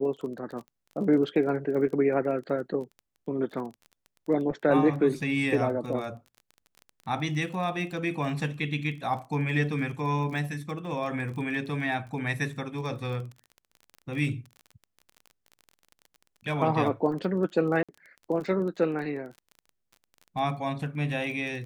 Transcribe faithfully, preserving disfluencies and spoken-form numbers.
वो सुनता था। अभी उसके गाने कभी कभी याद आता है तो सुन लेता हूँ, पूरा हाँ वो नॉस्टैल्जिक तो फील सही है फील आ आपका जाता है। बात। अभी देखो, अभी कभी कॉन्सर्ट के टिकट आपको मिले तो मेरे को मैसेज कर दो, और मेरे को मिले तो मैं आपको मैसेज कर दूंगा, तो तभी, क्या हाँ बोलते हैं हाँ, आप? कॉन्सर्ट में तो चलना ही, कॉन्सर्ट में तो चलना ही है। हाँ कॉन्सर्ट में जाएंगे।